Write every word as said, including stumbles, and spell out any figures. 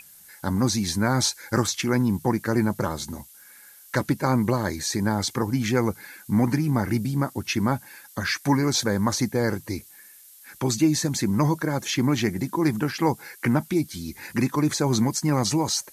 A mnozí z nás rozčilením polikali na prázdno. Kapitán Bligh si nás prohlížel modrýma rybíma očima a špulil své masité rty. Později jsem si mnohokrát všiml, že kdykoliv došlo k napětí, kdykoliv se ho zmocnila zlost,